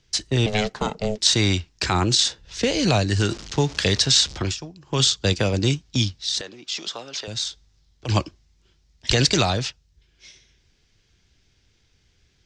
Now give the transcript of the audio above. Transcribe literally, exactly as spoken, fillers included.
øh, velkommen til Karens ferielejlighed på Gretas pension hos Rikke og René i Sandevig syvogtredive halvfjerds Bornholm. Ganske live.